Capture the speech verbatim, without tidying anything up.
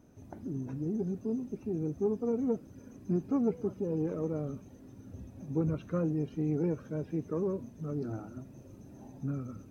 Y ahí en el pueblo, pues sí, del pueblo para arriba, de todo esto que hay ahora, buenas calles y verjas y todo, no había nada. nada.